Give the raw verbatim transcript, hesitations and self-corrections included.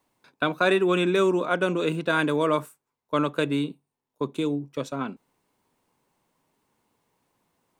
Tamxarit woni lewru adandu e hitande wolof kono kadi ko kew cosaan.